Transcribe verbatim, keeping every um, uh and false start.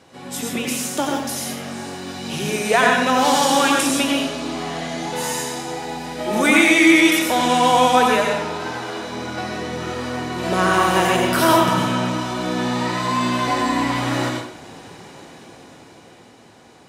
To be stopped, he anoints me with oil. My cup